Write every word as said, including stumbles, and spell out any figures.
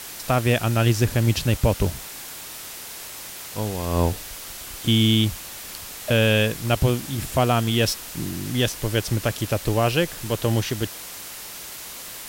w stawie analizy chemicznej potu. O wow. I, yy, na po, i falami jest, jest powiedzmy taki tatuażyk, bo to musi być